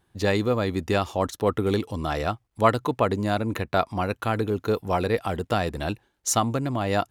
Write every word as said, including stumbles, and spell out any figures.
ജൈവവൈവിധ്യ ഹോട്ട്സ്പോട്ടുകളിൽ ഒന്നായ വടക്കുപടിഞ്ഞാറൻഘട്ട മഴക്കാടുകൾക്ക് വളരെ അടുത്തായതിനാൽ സമ്പന്നമായ